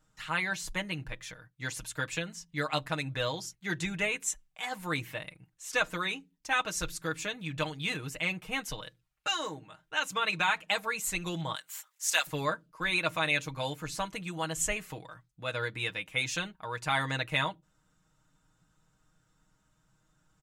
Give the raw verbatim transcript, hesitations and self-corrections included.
entire spending picture. Your subscriptions, your upcoming bills, your due dates, everything. Step three, tap a subscription you don't use and cancel it. Boom! That's money back every single month. Step four, create a financial goal for something you want to save for, whether it be a vacation, a retirement account,